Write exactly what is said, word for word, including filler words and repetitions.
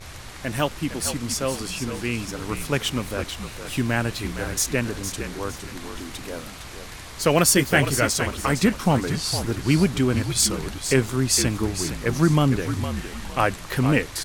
and help people see themselves as human beings and a reflection of that humanity that extended into the work that we will do together. So I want to say thank you guys so much. I did promise that we would do an episode every single week. Every Monday, I'd commit